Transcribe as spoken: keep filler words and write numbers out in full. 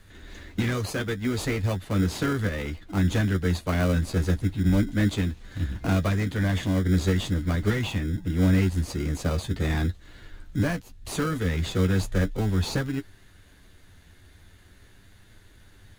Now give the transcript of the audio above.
You know, Sebit, U S A I D helped fund a survey on gender-based violence, as I think you mentioned, mm-hmm. uh, by the International Organization of Migration, the U N agency in South Sudan. That survey showed us that over seventy